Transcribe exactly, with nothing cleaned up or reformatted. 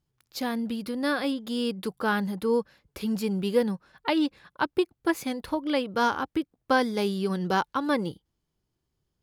ꯆꯥꯟꯕꯤꯗꯨꯅ ꯑꯩꯒꯤ ꯗꯨꯀꯥꯟ ꯑꯗꯨ ꯊꯤꯡꯖꯤꯟꯕꯤꯒꯅꯨ꯫ ꯑꯩ ꯑꯄꯤꯛꯄ ꯁꯦꯟꯊꯣꯛ ꯂꯩꯕ ꯑꯄꯤꯛꯄ ꯂꯩ ꯌꯣꯟꯕ ꯑꯃꯅꯤ꯫